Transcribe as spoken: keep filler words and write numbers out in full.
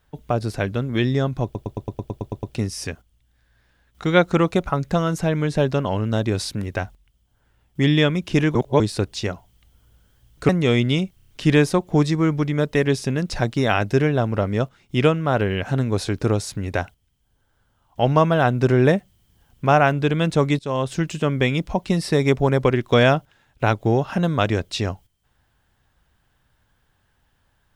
빠져 살던 윌리엄 퍼킨스. 그가 그렇게 방탕한 삶을 살던 어느 날이었습니다. 윌리엄이 길을 걷고 있었지요. 한 여인이 길에서 고집을 부리며 떼를 쓰는 자기 아들을 나무라며 이런 말을 하는 것을 들었습니다. 엄마 말 안 들을래? 말 안 들으면 저기 저 술주전뱅이 퍼킨스에게 보내버릴 거야 라고 하는 말이었지요.